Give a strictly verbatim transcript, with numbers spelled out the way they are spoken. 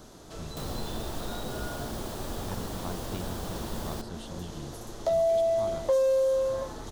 Have it provide data across social media.